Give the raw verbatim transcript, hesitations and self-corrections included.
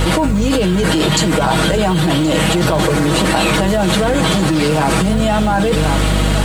ကိုမြည်တဲ့မြစ်တွေအထိပါတက်ရောက်နိုင်တဲ့ရွေးကောက်ပွဲမျိုးဖြစ်ပါတယ်။ဒါကြောင့်ကျွန်တော်တို့ပြည်သူတွေကဘယ်နေရာမှာပဲ